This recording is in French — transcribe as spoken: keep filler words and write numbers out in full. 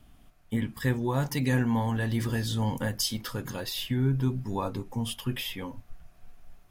Il prévoit également la livraison à titre gracieux de bois de construction.